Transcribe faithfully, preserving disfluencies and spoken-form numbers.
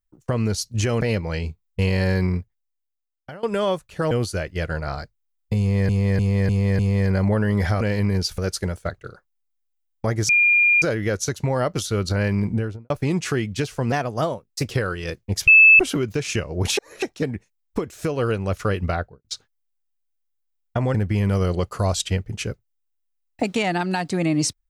from this Joan family, and I don't know if Carol knows that yet or not. And and, and, and I'm wondering how and is that's going to affect her. Like I said, we got six more episodes, and there's enough intrigue just from that alone to carry it, especially with this show, which can put filler in left, right, and backwards. I'm wanting to be another lacrosse championship. Again, I'm not doing any